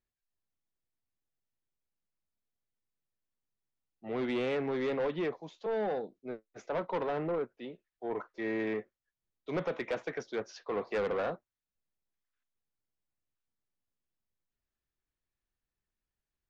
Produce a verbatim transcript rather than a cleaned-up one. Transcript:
Muy bien, muy bien. Oye, justo me estaba acordando de ti porque tú me platicaste que estudiaste psicología, ¿verdad?